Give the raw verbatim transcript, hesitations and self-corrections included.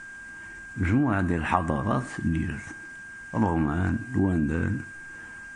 مجموعة ديال الحضارات اللي الرومان، الواندان،